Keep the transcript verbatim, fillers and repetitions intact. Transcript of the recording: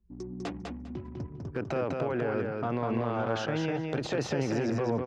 Это поле, оно на орошение. Предшественник здесь был